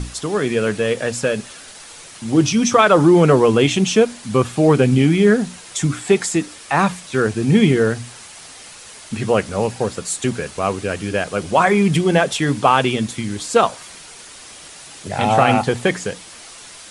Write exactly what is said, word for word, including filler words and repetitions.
story the other day. I said, would you try to ruin a relationship before the new year to fix it after the new year? And people are like, no, of course, that's stupid. Why would I do that? Like, why are you doing that to your body and to yourself yeah. and trying to fix it?